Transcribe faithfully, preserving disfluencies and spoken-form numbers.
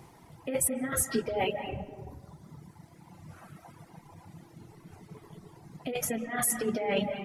It's a nasty day. It's a nasty day.